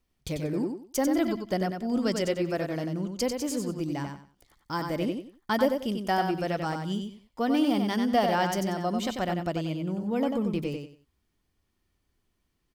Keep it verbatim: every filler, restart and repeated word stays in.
ಪಠ್ಯಗಳು ಚಂದ್ರಗುಪ್ತನ ಪೂರ್ವಜರ ವಿವರಗಳನ್ನು ಚರ್ಚಿಸುವುದಿಲ್ಲ, ಆದರೆ ಅದಕ್ಕಿಂತ ವಿವರವಾಗಿ ಕೊನೆಯ ನಂದ ರಾಜನ ವಂಶಪರಂಪರೆಯನ್ನು ಒಳಗೊಂಡಿವೆ.